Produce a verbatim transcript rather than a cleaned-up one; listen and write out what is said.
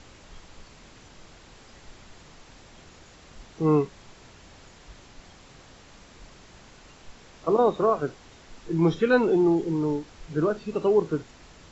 امم خلاص راحت. المشكلة إنه إنه دلوقتي في تطور في